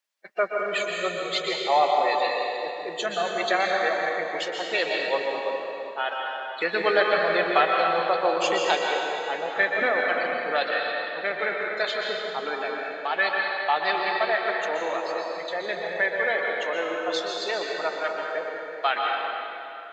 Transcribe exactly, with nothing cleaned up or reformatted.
একটা খুবই সুন্দর মিষ্টি হাওয়া হয়ে যায়। এর জন্য বিছানাটাতে অনেকে বসে থাকে এবং গল্প করে। আর যেহেতু বললে একটা নদীর পার, তো নৌকা তো অবশ্যই থাকবে, আর নৌকায় করে ওখানে ঘোরা যায়। নৌকায় করে ঘুরতে আসলে খুব ভালোই লাগে। পারে বাঁধের ওই পারে একটা চরও আছে, তুমি চাইলে নৌকায় করে চরের ওই পাশে যেয়ে ঘোরাফেরা করতে পারবে।